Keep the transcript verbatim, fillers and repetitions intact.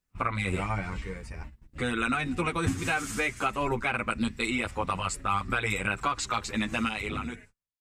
Harmi. Joo, joo, kyllä siellä. Kyllä, no en tuleeko mitä veikkaat Oulun Kärpät nyt I F K:ta vastaan välierät kaksi kaksi ennen tämän illan nyt?